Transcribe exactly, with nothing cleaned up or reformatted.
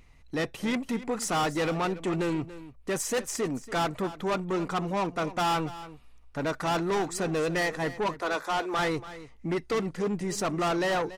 และทีมที่ปรึกษาเยอรมันจุหนึ่งจะเสร็จสิ้นการทบทวนเบิ่งคำร้องต่างๆธนาคารโลกเสนอแนะให้พวกธนาคารใหม่มีต้นทุนที่สำราญแล้ว